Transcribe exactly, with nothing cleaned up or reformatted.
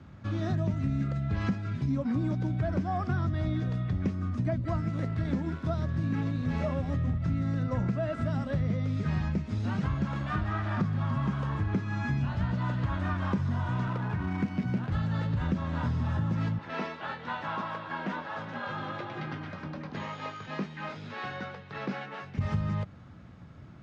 Quiero ir, Dios mío, tú perdóname, que cuando esté junto a ti yo tus pies los besaré. La, la, la, la, la, la, la. La, la, la, la, la, la, la. La, la, la, la, la, la, la. La, la, la, la, la, la.